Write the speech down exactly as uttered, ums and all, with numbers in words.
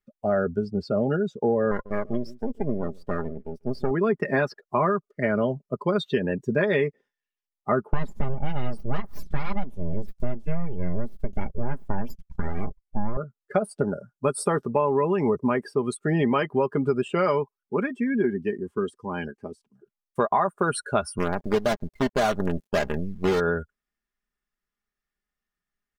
are business owners or at least thinking of starting a business. So we like to ask our panel a question. And today, our question is, what strategies did you use to get your first client or customer? Let's start the ball rolling with Mike Silvestrini. Mike, welcome to the show. What did you do to get your first client or customer? For our first customer, I have to go back to two thousand seven. We were